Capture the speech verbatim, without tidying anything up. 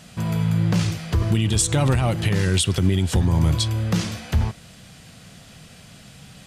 when you discover how it pairs with a meaningful moment.